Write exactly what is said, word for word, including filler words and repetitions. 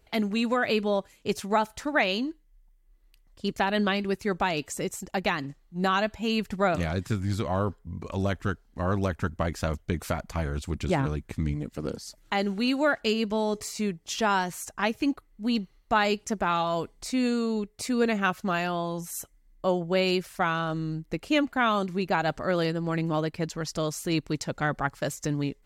And we were able, it's rough terrain. Keep that in mind with your bikes. It's, again, not a paved road. Yeah, it's, these are electric, our electric bikes have big fat tires, which is yeah. really convenient for this. And we were able to just, I think we biked about two, two and a half miles away from the campground. We got up early in the morning while the kids were still asleep. We took our breakfast and we